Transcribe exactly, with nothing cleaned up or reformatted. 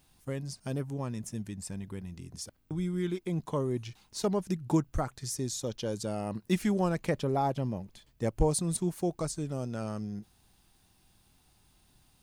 friends and everyone in Saint Vincent and the Grenadines. We really encourage some of the good practices, such as um, if you want to catch a large amount, there are persons who focus on um,